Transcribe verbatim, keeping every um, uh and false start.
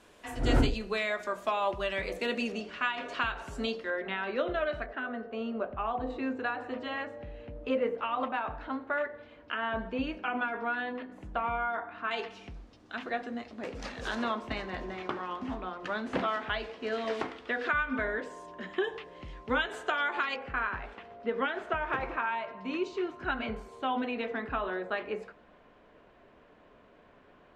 I suggest that you wear for fall, winter, it's gonna be the high top sneaker. Now you'll notice a common theme with all the shoes that I suggest. It is all about comfort. Um, these are my Run Star Hike. I forgot the name, wait a minute. I know I'm saying that name wrong. Hold on, Run Star Hike Hill. They're Converse. Run Star Hike High. The Run Star Hike High, these shoes come in so many different colors. Like it's